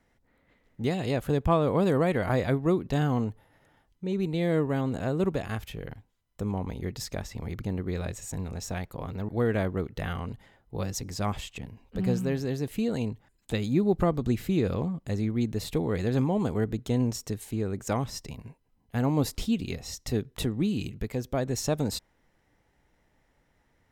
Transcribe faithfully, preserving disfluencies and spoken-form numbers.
Yeah, yeah, for the Apollo or the writer, I, I wrote down maybe near around a little bit after the moment you're discussing, where you begin to realize it's endless cycle. And the word I wrote down was exhaustion, because mm-hmm. there's there's a feeling that you will probably feel as you read the story. There's a moment where it begins to feel exhausting and almost tedious to, to read, because by the seventh